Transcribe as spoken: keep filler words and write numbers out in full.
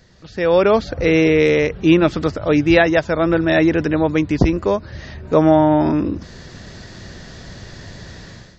catorce oros eh, y nosotros hoy día ya cerrando el medallero tenemos veinticinco como...